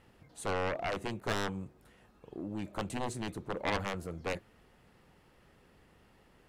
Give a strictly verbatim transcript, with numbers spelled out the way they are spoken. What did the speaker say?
So I think um, we continuously need to put all hands on deck.